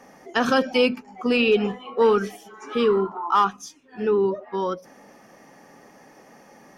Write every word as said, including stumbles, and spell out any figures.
Ychydig glin wrth fyw at nhw bod.